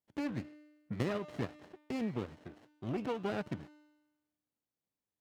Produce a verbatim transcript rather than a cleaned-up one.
divvies, mail checks, invoices, legal documents.